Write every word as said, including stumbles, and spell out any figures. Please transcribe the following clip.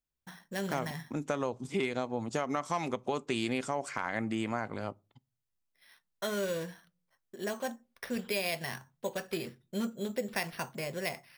เรื่องครับนั้นนะมันตลกดีครับผมชอบนักคอมกับโกตีนี่เข้าขากันดีมากเลยครับเออแล้วก็คือแดนอ่ะปกตินุชนุชเป็นแฟนคลับแดนด้วยแหละ